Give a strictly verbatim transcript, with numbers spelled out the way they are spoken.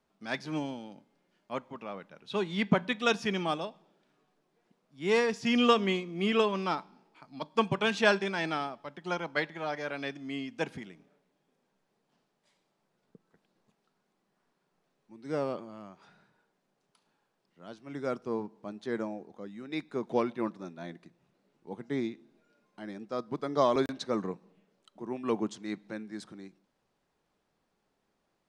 Maximum output రాబట్టారు. So ఈ particular సినిమాలో ఏ సీన్లో మీ మీలో ఉన్న మొత్తం పొటెన్షియాలిటీని ఆయన పర్టికులర్గా బయటకు రాగారనేది మీ ఇద్దరు ఫీలింగ్? ముందుగా రాజమౌళి గారితో పనిచేయడం ఒక యూనిక్ క్వాలిటీ ఉంటుందండి ఆయనకి. ఒకటి, ఆయన ఎంత అద్భుతంగా ఆలోచించగలరు. ఒక రూమ్లో కూర్చుని పెన్ తీసుకుని